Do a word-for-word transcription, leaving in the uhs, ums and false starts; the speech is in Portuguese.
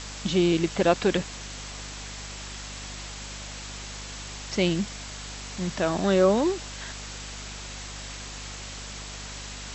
de literatura. Sim. Então eu